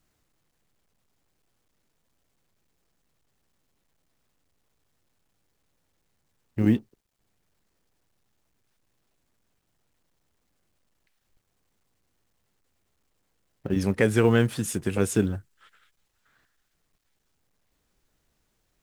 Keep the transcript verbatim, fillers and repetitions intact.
Oui. Bah, ils ont quatre zéro Memphis, c'était facile.